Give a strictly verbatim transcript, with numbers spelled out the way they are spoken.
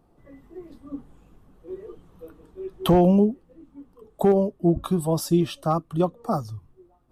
Tom com o que você está preocupado?